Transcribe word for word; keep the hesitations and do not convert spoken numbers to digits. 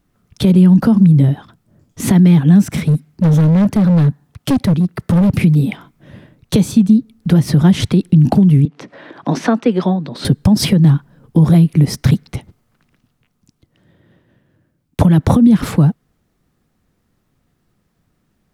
qu'elle est encore mineure. Sa mère l'inscrit dans un internat catholique pour la punir. Cassidy doit se racheter une conduite en s'intégrant dans ce pensionnat aux règles strictes. Pour la première fois,